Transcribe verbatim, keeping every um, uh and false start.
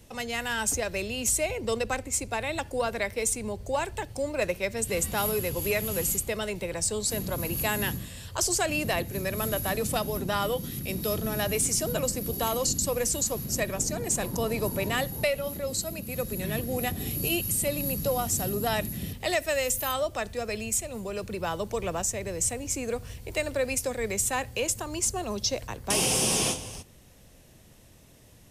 Mañana hacia Belice, donde participará en la cuadragésimo cuarta Cumbre de Jefes de Estado y de Gobierno del Sistema de Integración Centroamericana. A su salida, el primer mandatario fue abordado en torno a la decisión de los diputados sobre sus observaciones al Código Penal, pero rehusó emitir opinión alguna y se limitó a saludar. El jefe de Estado partió a Belice en un vuelo privado por la base aérea de San Isidro y tiene previsto regresar esta misma noche al país.